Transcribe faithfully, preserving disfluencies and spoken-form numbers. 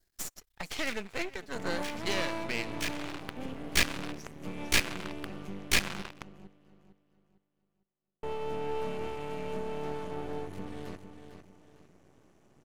I can't even think of the... Yeah, I mean...